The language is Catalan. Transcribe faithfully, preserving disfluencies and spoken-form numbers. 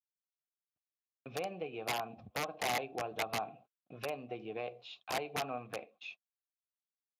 Vent de llevant porta aigua al davant; vent de llebeig, aigua no en veig.